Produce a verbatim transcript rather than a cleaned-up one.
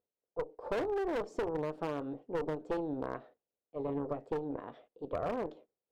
Och kommer då solen fram någon timme eller några timmar idag